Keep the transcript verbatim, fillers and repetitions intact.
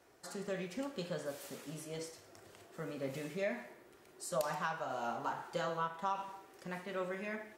two thirty-two because that's the easiest for me to do here. So I have a Dell laptop connected over here.